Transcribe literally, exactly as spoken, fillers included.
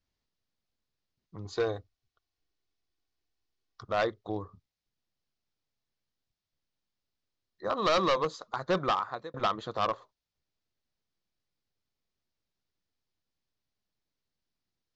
إنسان. لعيب كورة. يلا يلا بس هتبلع هتبلع مش هتعرفه.